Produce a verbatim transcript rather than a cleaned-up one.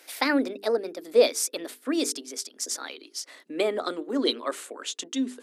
found an element of this in the freest existing societies. Men unwilling are forced to do things.